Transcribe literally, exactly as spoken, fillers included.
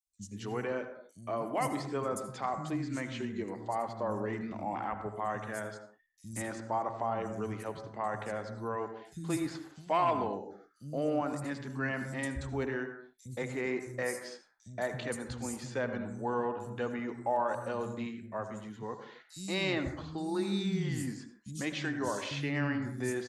Enjoy that. Uh, while we still at the top, please make sure you give a five-star rating on Apple Podcasts and Spotify. It really helps the podcast grow. Please follow on Instagram and Twitter, aka X, at Kevin twenty-seven World, W R L D, R P G's World. And please make sure you are sharing this